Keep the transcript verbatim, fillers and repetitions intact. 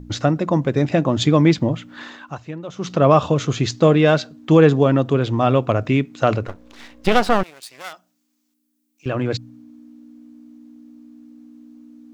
constante competencia consigo mismos, haciendo sus trabajos, sus historias, tú eres bueno, tú eres malo, para ti, salta, tal. Llegas a la universidad y la universidad